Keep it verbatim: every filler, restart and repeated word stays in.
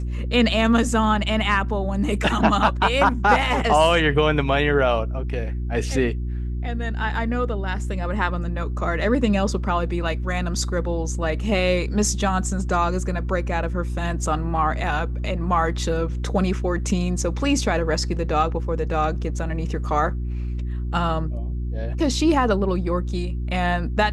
in Amazon and Apple when they come up. Invest. Oh, you're going the money route. Okay, I see. And, and then I, I know the last thing I would have on the note card, everything else would probably be like random scribbles like, hey, Miss Johnson's dog is going to break out of her fence on Mar- uh, in March of twenty fourteen. So please try to rescue the dog before the dog gets underneath your car. Um, oh, yeah. Because she had a little Yorkie, and that